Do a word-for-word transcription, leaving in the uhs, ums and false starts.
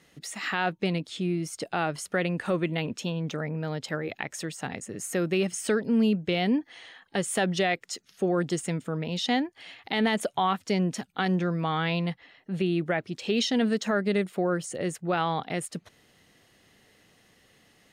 have been accused of spreading COVID nineteen during military exercises. So they have certainly been a subject for disinformation, and that's often to undermine the reputation of the targeted force as well as to